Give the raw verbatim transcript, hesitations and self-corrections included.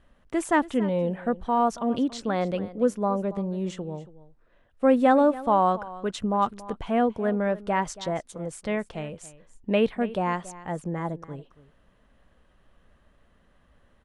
This afternoon, her pause on each landing was longer than usual, for a yellow fog, which mocked the pale glimmer of gas jets on the staircase, made her gasp asthmatically.